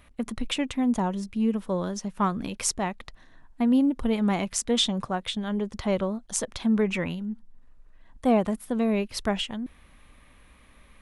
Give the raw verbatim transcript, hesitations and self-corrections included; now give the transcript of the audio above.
If the picture turns out as beautiful as I fondly expect, I mean to put it in my exhibition collection under the title, A September Dream. There, that's the very expression.